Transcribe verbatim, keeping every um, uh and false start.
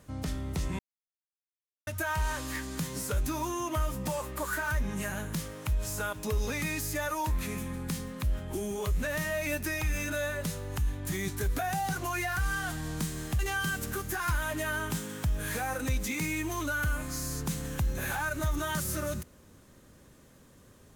Так задумав Бог кохання, заплелися руки у одне єдине. Ти тепер моя, нятко Таня, гарний дім у нас, гарна в нас родина.